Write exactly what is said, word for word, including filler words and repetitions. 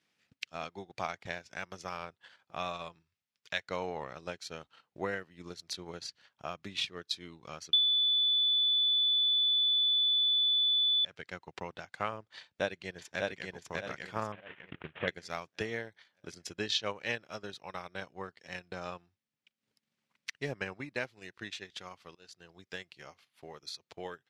uh, Google Podcasts, Amazon, um, Echo, or Alexa, wherever you listen to us. Uh, be sure to uh, subscribe. epic echo pro dot com. That again is epic echo pro dot com. You can check us out there, listen to this show and others on our network. And um, yeah, man, we definitely appreciate y'all for listening. We thank y'all for the support.